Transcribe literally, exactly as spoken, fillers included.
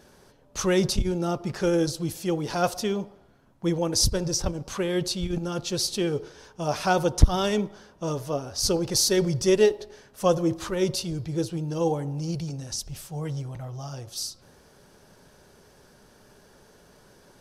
pray to you not because we feel we have to. We want to spend this time in prayer to you, not just to uh, have a time of uh, so we can say we did it. Father, we pray to you because we know our neediness before you in our lives.